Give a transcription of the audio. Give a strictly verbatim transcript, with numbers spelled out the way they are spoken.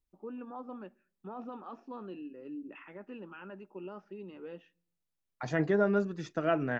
كل معظم معظم اصلا ال- الحاجات اللي معانا دي كلها صين يا باشا. عشان كده الناس بتشتغلنا